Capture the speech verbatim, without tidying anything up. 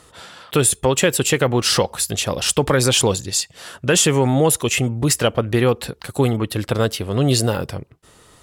То есть, получается, у человека будет шок сначала. Что произошло здесь? Дальше его мозг очень быстро подберет какую-нибудь альтернативу. Ну, не знаю, там,